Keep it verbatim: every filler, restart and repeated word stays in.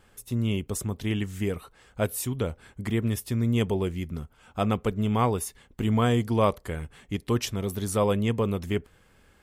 стене и посмотрели вверх. Отсюда гребня стены не было видно. Она поднималась, прямая и гладкая, и точно разрезала небо на две...